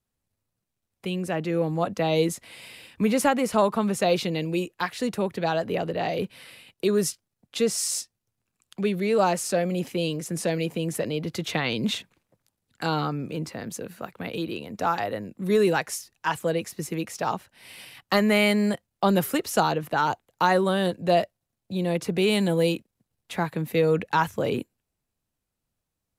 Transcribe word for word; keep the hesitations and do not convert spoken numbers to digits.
things I do on what days. And we just had this whole conversation, and we actually talked about it the other day. It was just, we realized so many things and so many things that needed to change um, in terms of like my eating and diet and really like athletic specific stuff. And then on the flip side of that, I learned that, you know, to be an elite track and field athlete,